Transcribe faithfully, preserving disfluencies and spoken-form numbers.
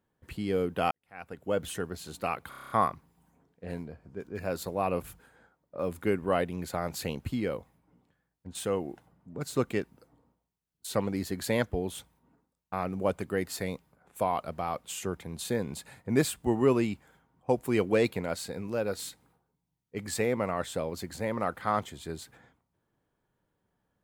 p o dot catholic web services dot com, and it has a lot of of good writings on Saint Pio. And so let's look at some of these examples on what the great saint thought about certain sins. And this will really hopefully awaken us and let us examine ourselves, examine our consciences,